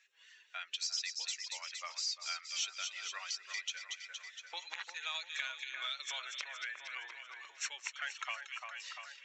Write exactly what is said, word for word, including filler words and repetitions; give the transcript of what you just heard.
Um, just to see what's required of us, um, should that need arise in the future. What, what's it like um, uh, volunteering for Coast Guard?